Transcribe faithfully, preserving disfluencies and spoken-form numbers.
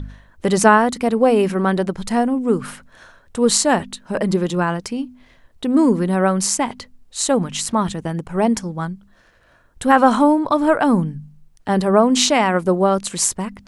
the desire to get away from under the paternal roof, to assert her individuality, to move in her own set, so much smarter than the parental one, to have a home of her own, and her own share of the world's respect,